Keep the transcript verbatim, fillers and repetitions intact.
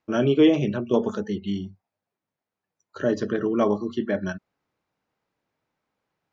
แล้วนี่ก็ยังเห็นทำตัวปกติดีใครจะไปรู้เราว่าเขาคิดแบบนั้น